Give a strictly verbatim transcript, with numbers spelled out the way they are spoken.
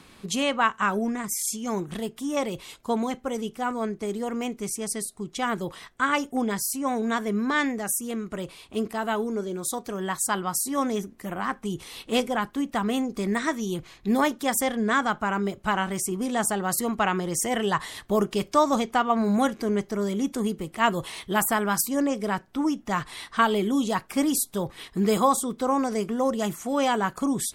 lleva a una acción, requiere, como he predicado anteriormente, si has escuchado, hay una acción, una demanda siempre en cada uno de nosotros. La salvación es gratis, es gratuitamente, nadie, no hay que hacer nada para, para recibir la salvación, para merecerla, porque todos estábamos muertos en nuestros delitos y pecados. La salvación es gratuita, aleluya. Cristo dejó su trono de gloria y fue a la cruz